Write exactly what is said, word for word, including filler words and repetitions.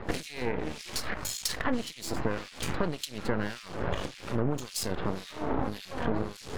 되게 착한 느낌이 있었어요. 그런 느낌 있잖아요. 너무 좋았어요, 저는. 네, 그래서